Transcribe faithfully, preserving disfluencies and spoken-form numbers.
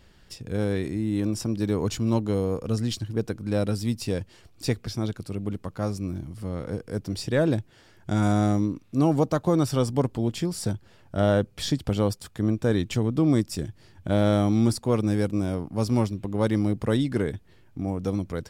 И на самом деле очень много различных веток для развития всех персонажей, которые были показаны в этом сериале. Ну, вот такой у нас разбор получился. Пишите, пожалуйста, в комментарии, что вы думаете. Мы скоро, наверное, возможно, поговорим и про игры. Мы давно про это